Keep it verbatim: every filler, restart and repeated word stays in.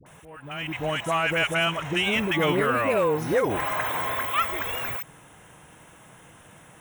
ninety point five F M, the Indigo Girls. Yo.